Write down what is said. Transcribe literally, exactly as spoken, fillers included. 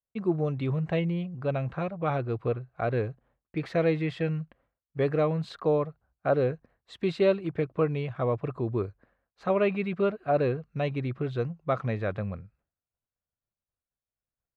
गुबुन दिहुनथायनि गोनांथार बाहागोफोर आरो पिक्साराइजेशन, बेकग्राउन्ड स्क'र आरो स्पेशियेल इफेक्टफोरनि हाबाफोरखौबो सावरायगिरिफोर आरो नायगिरिफोरजों बाख्नायजादोंमोन।